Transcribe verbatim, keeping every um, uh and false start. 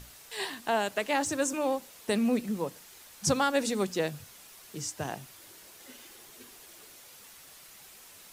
Tak já si vezmu ten můj úvod. Co máme v životě? Jisté.